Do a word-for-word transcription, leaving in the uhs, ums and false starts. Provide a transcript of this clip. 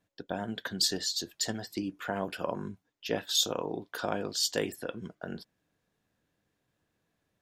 The band consists of Timothy Proudhon, Jeff Soul, Kyle Statham, and